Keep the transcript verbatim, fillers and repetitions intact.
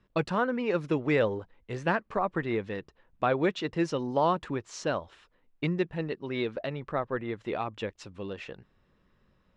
Autonomy of the will is that property of it by which it is a law to itself, independently of any property of the objects of volition.